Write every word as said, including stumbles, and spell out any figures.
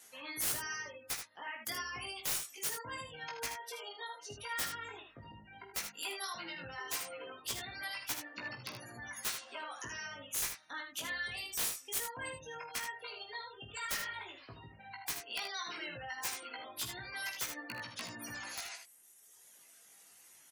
Inside it, I die. Cause the way you look, you know you got it. You know me right. You cannot, cannot, cannot. Your eyes, unkind. Cause the way you look, you know you got it. You know me right. You cannot, cannot, cannot.